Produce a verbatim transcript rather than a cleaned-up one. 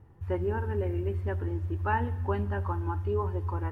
El exterior de la iglesia principal cuenta con motivos decorativos.